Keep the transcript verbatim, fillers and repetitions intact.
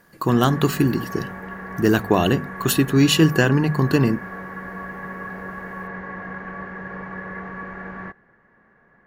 con l'antofillite, della quale costituisce il termine contenente